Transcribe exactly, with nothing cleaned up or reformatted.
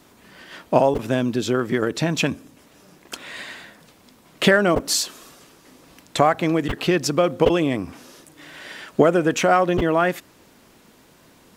All of them deserve your attention. Care notes. Talking with your kids about bullying. Whether the child in your life